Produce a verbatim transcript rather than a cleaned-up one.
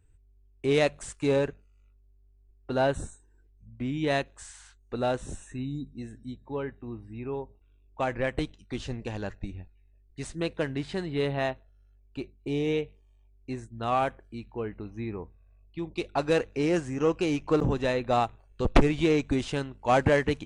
A x square plus B x plus C is equal to zero quadratic equation कहलाती है, जिसमें condition ये है कि ए is not equal to zero, क्योंकि अगर ए ज़ीरो के इक्वल हो जाएगा तो फिर ये इक्वेशन क्वाड्रेटिक